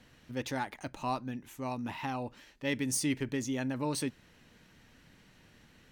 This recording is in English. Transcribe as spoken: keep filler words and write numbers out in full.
the track Apartment from Hell. They've been super busy, and they've also